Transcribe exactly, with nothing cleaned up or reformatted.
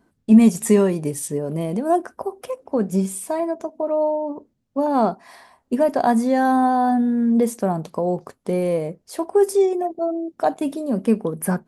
イメージ強いですよね。でもなんかこう結構実際のところは意外とアジアンレストランとか多くて、食事の文化的には結構雑